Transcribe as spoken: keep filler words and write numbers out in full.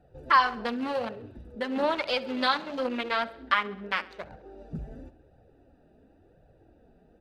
Have the moon. The moon is non-luminous and natural.